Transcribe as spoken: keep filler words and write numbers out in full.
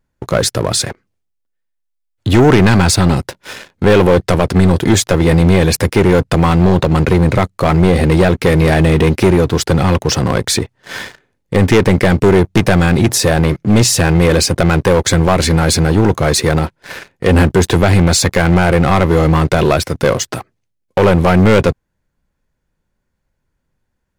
rohkaistava se. Juuri nämä sanat velvoittavat minut ystävieni mielestä kirjoittamaan muutaman rivin rakkaan mieheni jälkeen jääneiden kirjoitusten alkusanoiksi. En tietenkään pyri pitämään itseäni missään mielessä tämän teoksen varsinaisena julkaisijana, enhän pysty vähimmässäkään määrin arvioimaan tällaista teosta. Olen vain myötä